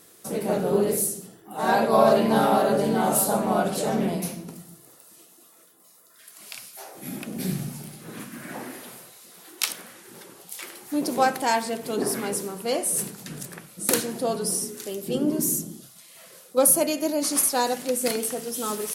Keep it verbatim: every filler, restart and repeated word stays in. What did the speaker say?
pecadores, agora e na hora de nossa morte. Amém. Muito boa tarde a todos mais uma vez. Sejam todos bem-vindos. Gostaria de registrar a presença dos nobres